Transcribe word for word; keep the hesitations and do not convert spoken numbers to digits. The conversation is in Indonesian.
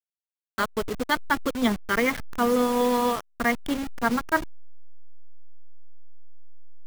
takut itu kan takut nyasar ya kalau trekking, karena kan